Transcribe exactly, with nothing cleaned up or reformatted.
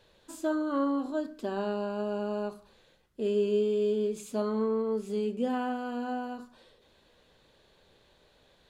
sans retard et sans égard.